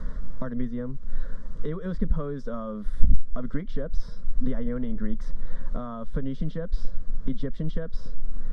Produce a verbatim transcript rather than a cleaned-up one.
Artemisium. It, it was composed of, of Greek ships, the Ionian Greeks, uh, Phoenician ships, Egyptian ships,